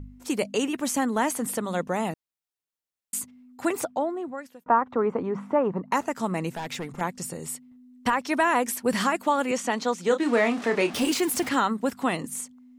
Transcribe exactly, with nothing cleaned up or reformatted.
fifty to eighty percent less than similar brands. Quince only works with factories that use safe and ethical manufacturing practices. Pack your bags with high-quality essentials you'll be wearing for vacations to come with Quince.